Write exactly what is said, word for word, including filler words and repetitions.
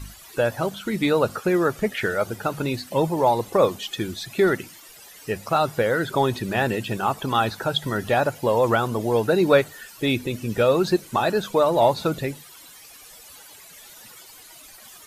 that helps reveal a clearer picture of the company's overall approach to security. If Cloudflare is going to manage and optimize customer data flow around the world anyway, the thinking goes it might as well also take